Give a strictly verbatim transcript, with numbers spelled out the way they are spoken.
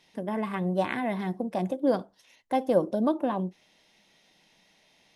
Thực ra là hàng giả rồi hàng không kém chất lượng, cái kiểu tôi mất lòng.